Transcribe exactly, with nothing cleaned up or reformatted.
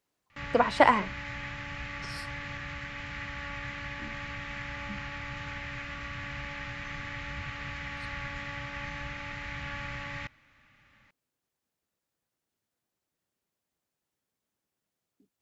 كنت بعشقها.